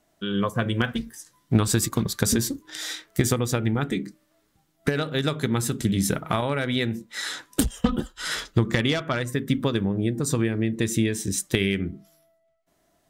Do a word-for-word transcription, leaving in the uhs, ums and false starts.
los animatics. No sé si conozcas eso, que son los animatics, pero es lo que más se utiliza. Ahora bien, lo que haría para este tipo de movimientos, obviamente, sí es este